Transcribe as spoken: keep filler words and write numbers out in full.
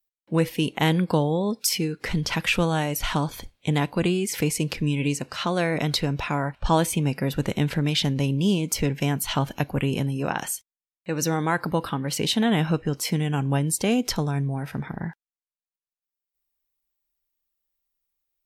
with the end goal to contextualize health inequities facing communities of color and to empower policymakers with the information they need to advance health equity in the U S. It was a remarkable conversation, and I hope you'll tune in on Wednesday to learn more from her.